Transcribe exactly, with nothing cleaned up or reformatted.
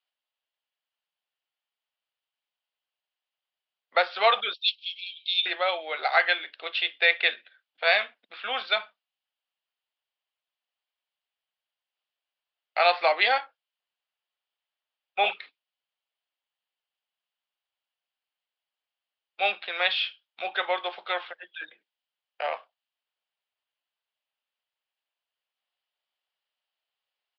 بس برضه الزفت بقى والعجل الكوتشي يتاكل، فاهم؟ بفلوس ده. انا اطلع بيها ممكن. ممكن ماشي، ممكن برضه افكر في الحته دي. اه